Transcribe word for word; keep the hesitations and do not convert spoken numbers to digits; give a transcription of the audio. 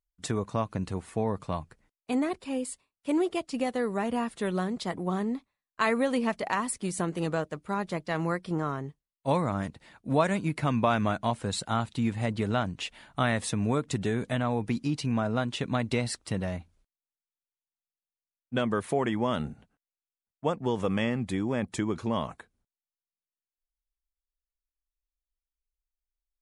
two o'clock until four o'clock. In that case, can we get together right after lunch at one? I really have to ask you something about the project I'm working on. All right. Why don't you come by my office after you've had your lunch? I have some work to do and I will be eating my lunch at my desk today. Number forty-one. What will the man do at two o'clock?